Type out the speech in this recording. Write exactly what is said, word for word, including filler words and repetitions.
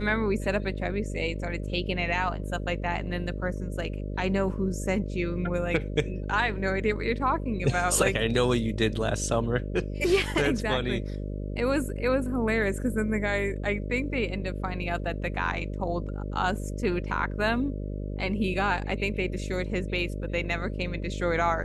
remember we set up a trebuchet and started taking it out and stuff like that, and then the person's like, I know who sent you, and we're like, I have no idea what you're talking about. It's like, like I know what you did last summer. Yeah, that's exactly. Funny. It was it was hilarious because then the guy, I think they end up finding out that the guy told us to attack them, and he got, I think they destroyed his base, but they never came and destroyed ours.